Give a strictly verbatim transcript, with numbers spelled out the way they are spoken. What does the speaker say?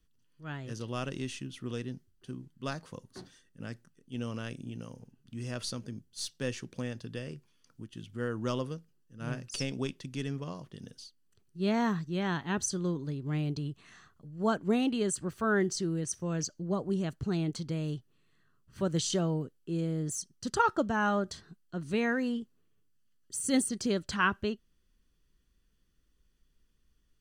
Right. There's a lot of issues related to black folks. And I, you know, and I, you know, you have something special planned today, which is very relevant. And yes. I can't wait to get involved in this. Yeah, yeah, absolutely, Randy. What Randy is referring to as far as what we have planned today for the show is to talk about a very sensitive topic.